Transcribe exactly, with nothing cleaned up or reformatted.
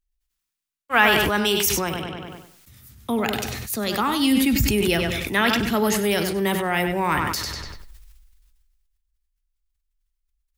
Alright, let me explain. Alright, so I got a YouTube studio, and now I can publish videos whenever I want.